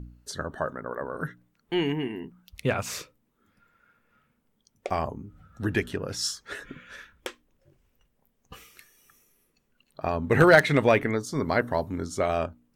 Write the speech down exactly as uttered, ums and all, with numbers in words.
in her apartment or whatever. Mm-hmm. Yes. Um, ridiculous. um, but her reaction of like, and this isn't my problem, is uh,